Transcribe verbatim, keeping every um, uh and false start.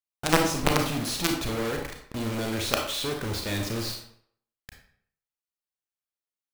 I don't suppose you'd stoop to work, even under such circumstances.